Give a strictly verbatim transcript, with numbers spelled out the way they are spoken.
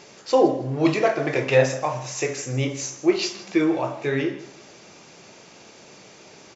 So, would you like to make a guess of the six needs? Which two or three?